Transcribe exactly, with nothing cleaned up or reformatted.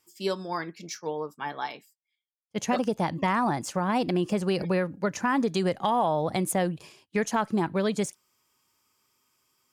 feel more in control of my life. To try to get that balance, right? I mean, because we, we're we're trying to do it all. And so you're talking about really just